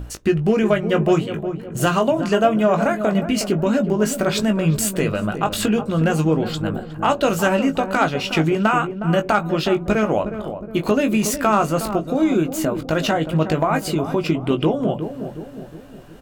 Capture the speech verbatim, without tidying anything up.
з підбурювання богів. Загалом для давнього грека олімпійські боги були страшними і мстивими, абсолютно незворушними. Автор взагалі-то каже, що війна не так уже й природна. І коли війська заспокоюються, втрачають мотивацію, хочуть додому,